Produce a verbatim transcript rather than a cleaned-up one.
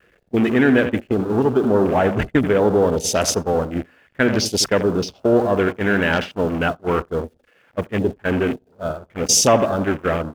when the internet became a little bit more widely available and accessible, and you kind of just discovered this whole other international network of, of independent uh, kind of sub-underground